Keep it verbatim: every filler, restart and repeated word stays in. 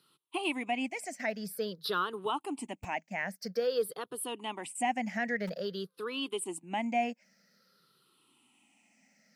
Hey, everybody, this is Heidi Saint John. Welcome to the podcast. Today is episode number seven hundred eighty-three. This is Monday,